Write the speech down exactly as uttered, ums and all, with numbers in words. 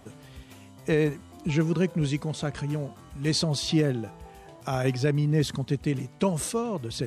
Et je voudrais que nous y consacrions l'essentiel à examiner ce qu'ont été les temps forts de cette